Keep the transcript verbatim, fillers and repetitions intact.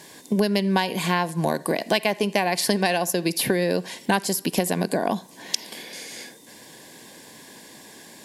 women might have more grit. Like, I think that actually might also be true, not just because I'm a girl.